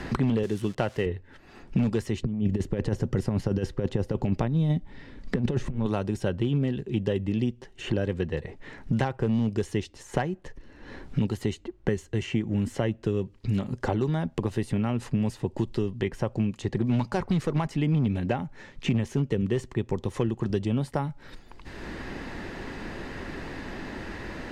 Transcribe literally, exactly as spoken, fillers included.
primele rezultate nu găsești nimic despre această persoană sau despre această companie, te întorci frumos la adresa de e-mail, îi dai delete și la revedere. Dacă nu găsești site, nu găsești pe, și un site uh, ca lumea, profesional, frumos făcut, uh, exact cum ce trebuie, măcar cu informațiile minime, da? Cine suntem, despre portofoliu, lucruri de genul ăsta,